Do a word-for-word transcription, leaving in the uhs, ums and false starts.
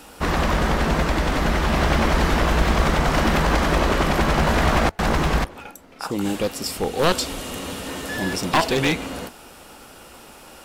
So, Notarzt ist vor Ort. Noch ein bisschen dichter hier.